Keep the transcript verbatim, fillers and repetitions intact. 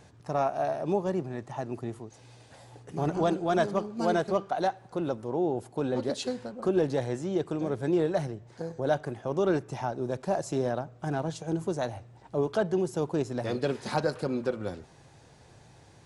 ترى مو غريب ان الاتحاد ممكن يفوز. وانا اتوقع وانا اتوقع لا كل الظروف كل الج... كل الجاهزيه كل المره الفنيه للاهلي، ولكن حضور الاتحاد وذكاء سيارة انا ارشح انه يفوز على الاهلي او يقدم مستوى كويس للاهلي. يعني مدرب الاتحاد اذكى من مدرب الاهلي.